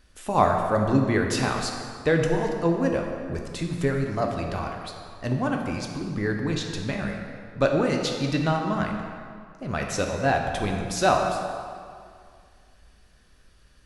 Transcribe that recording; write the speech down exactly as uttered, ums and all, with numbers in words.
Far from Bluebeard's house, there dwelt a widow with two very lovely daughters, and one of these Bluebeard wished to marry, but which he did not mind. They might settle that between themselves.